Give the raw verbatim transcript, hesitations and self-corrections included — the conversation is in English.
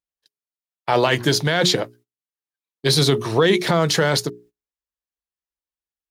I like this matchup. This is a great contrast